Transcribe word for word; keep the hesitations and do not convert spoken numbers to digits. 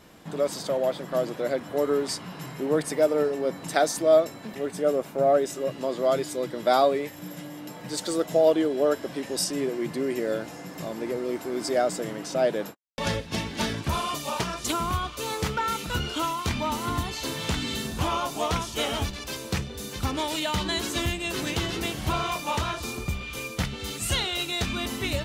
Us to start washing cars at their headquarters. We work together with Tesla, we work together with Ferrari, Maserati, Silicon Valley. Just because of the quality of work that people see that we do here, um, they get really enthusiastic and excited.